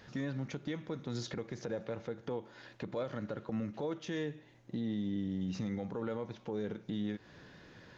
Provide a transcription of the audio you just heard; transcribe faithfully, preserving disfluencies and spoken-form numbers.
tienes mucho tiempo, entonces creo que estaría perfecto que puedas rentar como un coche y sin ningún problema pues poder ir